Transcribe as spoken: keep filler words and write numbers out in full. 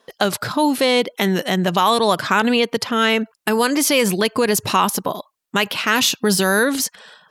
of COVID and, and the volatile economy at the time, I wanted to stay as liquid as possible. My cash reserves